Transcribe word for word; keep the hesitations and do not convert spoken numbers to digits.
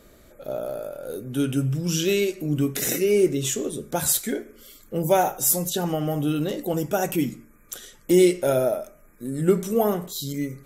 euh, de, de bouger ou de créer des choses parce que on va sentir à un moment donné qu'on n'est pas accueilli. Et euh, le point qui,